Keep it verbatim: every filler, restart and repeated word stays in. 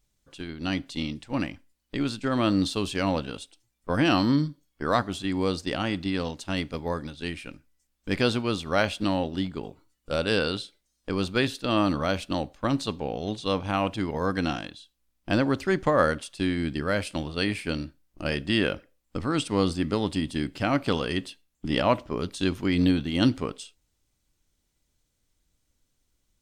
to nineteen twenty. He was a German sociologist. For him, bureaucracy was the ideal type of organization because it was rational legal. That is, it was based on rational principles of how to organize. And there were three parts to the rationalization idea. The first was the ability to calculate the outputs if we knew the inputs.